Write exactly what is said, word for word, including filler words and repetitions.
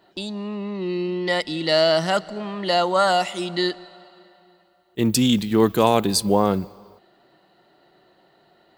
Inna ilahakum lawahid. Indeed, your God is one.